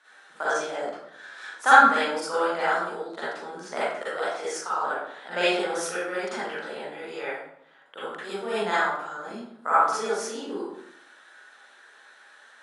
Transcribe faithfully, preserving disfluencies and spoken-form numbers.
fuzzy head. Something was going down the old gentleman's neck that wet his collar and made him whisper very tenderly in her ear. "Don't give way now, Polly. Romsey'll see you."